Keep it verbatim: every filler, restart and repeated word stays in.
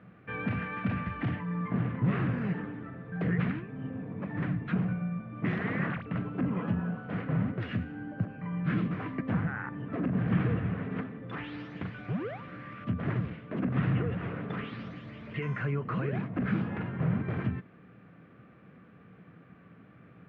限界を超える。